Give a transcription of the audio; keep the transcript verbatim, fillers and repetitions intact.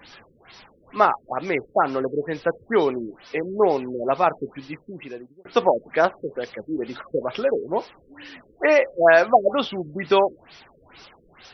ma a me stanno le presentazioni e non la parte più difficile di questo podcast, cioè capire di cosa parleremo, e eh, vado subito